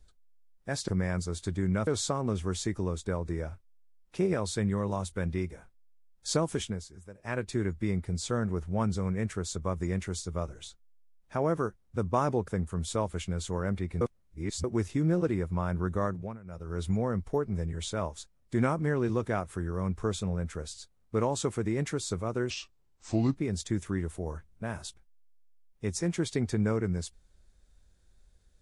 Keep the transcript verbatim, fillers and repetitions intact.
Este commands us to do nothing son los versículos del día. Que el Señor los bendiga. Selfishness is that attitude of being concerned with one's own interests above the interests of others. However, the Bible thing from selfishness or empty conceit is that with humility of mind regard one another as more important than yourselves, do not merely look out for your own personal interests, but also for the interests of others. Philippians two three to four, N A S B. It's interesting to note in this